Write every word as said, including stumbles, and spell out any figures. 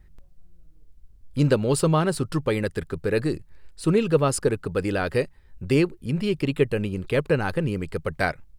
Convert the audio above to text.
இந்த மோசமான சுற்றுப்பயணத்திற்குப் பிறகு, சுனில் கவாஸ்கருக்குப் பதிலாக தேவ் இந்திய கிரிக்கெட் அணியின் கேப்டனாக நியமிக்கப்பட்டார்.